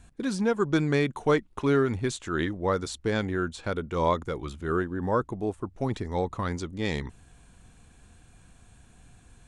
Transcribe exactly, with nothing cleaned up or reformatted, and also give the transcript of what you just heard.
It has never been made quite clear in history why the Spaniards had a dog that was very remarkable for pointing all kinds of game.